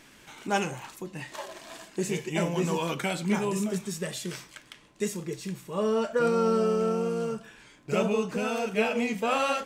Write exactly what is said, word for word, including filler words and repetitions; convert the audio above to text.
No, no, no. Fuck that. This is the, you don't want no uh, Casamigos? Nah, this, this, this is that shit. This will get you fucked up. Double cup got me fucked